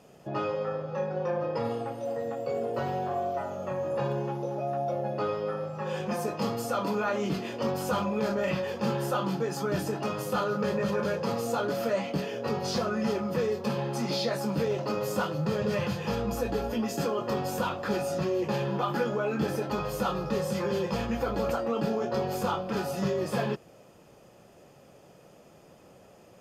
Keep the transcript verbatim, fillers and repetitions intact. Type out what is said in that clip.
C'est tout ça m'raille, tout ça m'aime, tout ça m'besoin, c'est tout ça l'mène, m'aime, tout ça l'fait, tout j'en lié m'vé, tout petit geste m'vé, tout ça m'brené, m'sait définition, tout ça crésillé, m'pas vle well, mais c'est tout ça m'désiré, lui fait m'contact l'amour et tout ça plaisir.